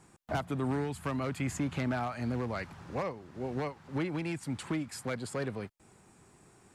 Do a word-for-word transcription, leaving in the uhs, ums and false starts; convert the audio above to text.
After the rules from O T C came out, and they were like, whoa, whoa, whoa we, we need some tweaks legislatively.